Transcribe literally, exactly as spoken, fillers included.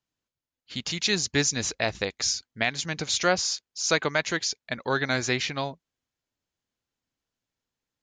He teaches business ethics, management of stress, psychometrics and organizational